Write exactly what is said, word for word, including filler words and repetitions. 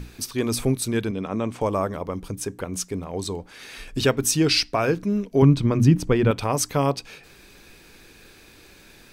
Das funktioniert in den anderen Vorlagen aber im Prinzip ganz genauso. Ich habe jetzt hier Spalten und man sieht es bei jeder Taskcard.